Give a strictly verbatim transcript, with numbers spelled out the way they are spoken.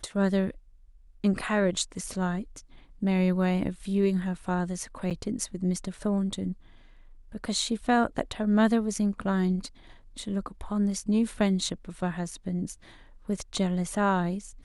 to rather encourage the slight, merry way of viewing her father's acquaintance with Mister Thornton, because she felt that her mother was inclined to look upon this new friendship of her husband's with jealous eyes,